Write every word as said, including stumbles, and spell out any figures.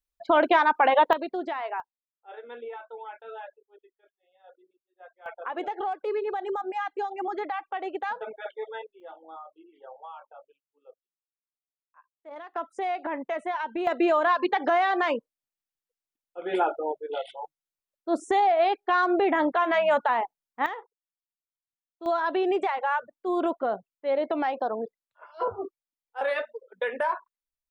छोड़ के आना पड़ेगा तभी तू जाएगा। अरे मैं ले आता हूँ आटा, ऐसी कोई दिक्कत नहीं है। अभी नीचे जाके आटा, अभी तक रोटी भी नहीं बनी, मम्मी आती होंगी, मुझे डांट पड़ेगी तब। खत्म करके मैं ले आऊंगा, अभी ले आऊंगा आटा बिल्कुल। अभी तेरा कब से एक घंटे से अभी अभी हो रहा, अभी तक गया नहीं। अभी लाता हूँ, अभी लाता हूँ। तुझसे एक काम भी ढंग का नहीं होता है, हैं? तू अभी नहीं जाएगा, अब तू रुक, तेरे तो मैं ही करूंगी। अरे डंडा